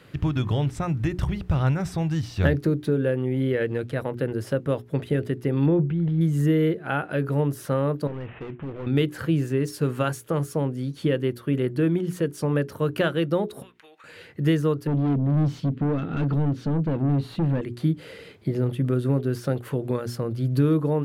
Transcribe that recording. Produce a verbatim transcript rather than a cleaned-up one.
Le dépôt de Grande-Synthe détruit par un incendie. Toute la nuit, une quarantaine de sapeurs-pompiers ont été mobilisés à Grande-Synthe, en effet, pour maîtriser ce vaste incendie qui a détruit les deux mille sept cents mètres carrés d'entrepôt des ateliers municipaux à Grande-Synthe, avenue Suwałki. Ils ont eu besoin de cinq fourgons incendie, deux grandes